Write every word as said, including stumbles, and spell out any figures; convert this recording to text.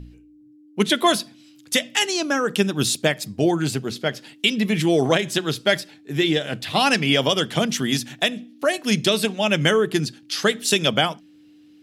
Which, of course, to any American that respects borders, that respects individual rights, that respects the autonomy of other countries, and frankly doesn't want Americans traipsing about